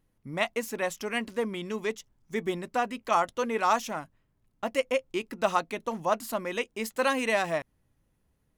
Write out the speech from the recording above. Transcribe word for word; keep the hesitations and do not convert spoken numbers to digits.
ਮੈਂ ਇਸ ਰੈਸਟੋਰੈਂਟ ਦੇ ਮੀਨੂ ਵਿੱਚ ਵਿਭਿੰਨਤਾ ਦੀ ਘਾਟ ਤੋਂ ਨਿਰਾਸ਼ ਹਾਂ ਅਤੇ ਇਹ ਇੱਕ ਦਹਾਕੇ ਤੋਂ ਵੱਧ ਸਮੇਂ ਲਈ ਇਸ ਤਰ੍ਹਾਂ ਹੀ ਰਿਹਾ ਹੈ।